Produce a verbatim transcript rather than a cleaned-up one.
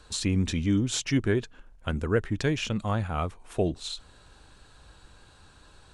seem to you stupid, and the reputation I have false.